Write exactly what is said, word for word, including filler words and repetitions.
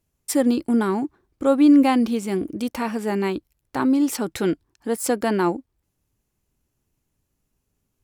बोसोरनि उनाव प्रवीण गान्धीजों दिथा होजानाय तामिल सावथुन रच्चगनआव।